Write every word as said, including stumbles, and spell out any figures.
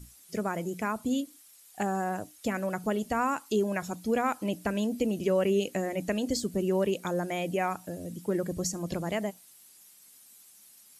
trovare dei capi eh, che hanno una qualità e una fattura nettamente migliori, eh, nettamente superiori alla media eh, di quello che possiamo trovare adesso.